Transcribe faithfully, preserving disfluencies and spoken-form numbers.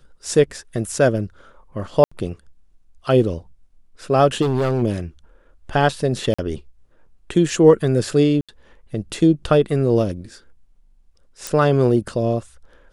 six, and seven are hulking, idle, slouching young men, patched and shabby, too short in the sleeves and too tight in the legs, slimily clothed,